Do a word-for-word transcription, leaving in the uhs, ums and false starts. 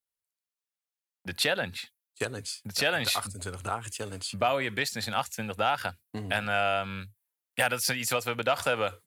De challenge. Challenge. De challenge. De achtentwintig dagen challenge. Bouw je business in achtentwintig dagen. Mm. En um, ja, dat is iets wat we bedacht hebben.